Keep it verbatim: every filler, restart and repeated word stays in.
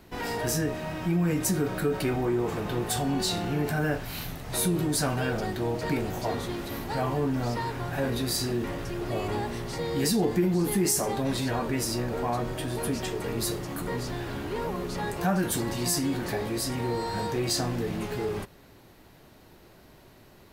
可是因为这个歌给我有很多冲击，因为它在速度上它有很多变化，然后呢，还有就是呃，也是我编过最少东西，然后编时间花就是最久的一首歌。它的主题是一个感觉是一个很悲伤的一个。